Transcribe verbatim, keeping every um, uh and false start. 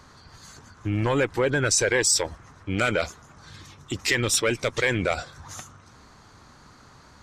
No le pueden hacer eso, nada, y que no suelta prenda.